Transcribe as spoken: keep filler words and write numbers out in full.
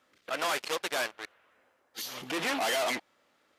Uh, no, I killed the guy in three. Did you? I got him.